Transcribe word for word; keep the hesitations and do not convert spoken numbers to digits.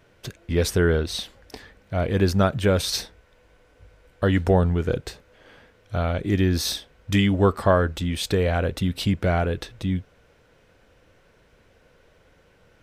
Yes, there is. Uh, it is not just, are you born with it? Uh, it is, do you work hard? Do you stay at it? Do you keep at it? Do you